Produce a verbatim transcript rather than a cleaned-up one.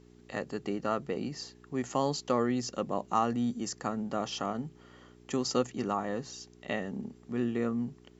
at the database, we found stories about Ali Iskandar Shah, Joseph Elias, and William